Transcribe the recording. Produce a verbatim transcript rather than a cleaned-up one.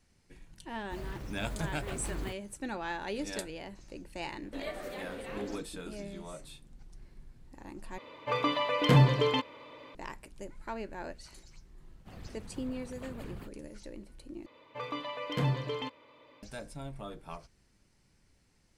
Oh, not, no? not recently. It's been a while. I used yeah. to be a big fan. But yeah. Well, what shows years. did you watch? Uh, back, probably about fifteen years ago. What were you guys doing fifteen years? At that time, probably Power.